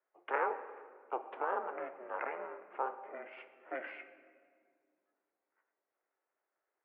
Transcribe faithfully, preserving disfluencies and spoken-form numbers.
Del op twa minuten rinnen fan ús hús.